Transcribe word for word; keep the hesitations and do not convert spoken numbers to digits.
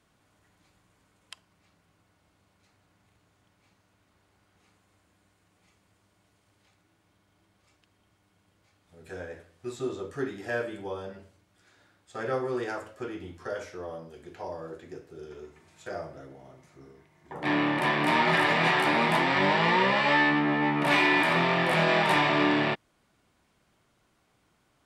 Okay, this is a pretty heavy one, so I don't really have to put any pressure on the guitar to get the sound I want for.